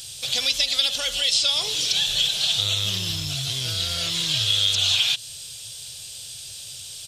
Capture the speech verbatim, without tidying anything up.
Can we think of an appropriate song? Um, um,